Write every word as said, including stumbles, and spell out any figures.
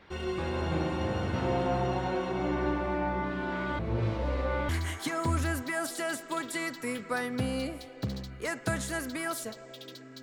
Я уже сбился с пути, ты пойми, я точно сбился.